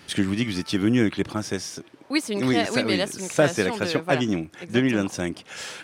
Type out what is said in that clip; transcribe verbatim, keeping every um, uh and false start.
Parce que je vous dis que vous étiez venu avec les princesses. Oui, c'est une créa... oui, ça, oui, mais là, c'est une ça, création. Ça, c'est la création de... voilà. Avignon, exactement. deux mille vingt-cinq.